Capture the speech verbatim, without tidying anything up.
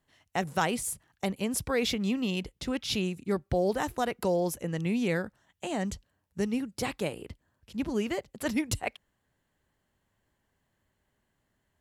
advice and inspiration you need to achieve your bold athletic goals in the new year and the new decade. Can you believe it? It's a new decade.